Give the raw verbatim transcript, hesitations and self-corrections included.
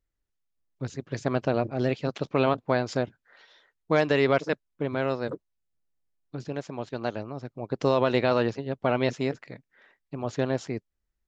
Pues sí, precisamente la alergia y otros problemas pueden ser, pueden derivarse primero de cuestiones emocionales, ¿no? O sea, como que todo va ligado, y así, ya para mí así es que emociones y